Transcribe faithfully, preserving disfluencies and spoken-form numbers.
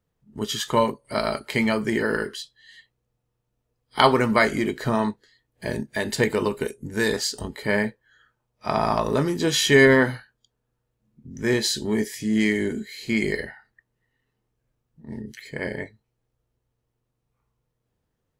which is called uh, King of the Herbs. I would invite you to come and, and take a look at this, okay? Uh, let me just share this with you here. Okay.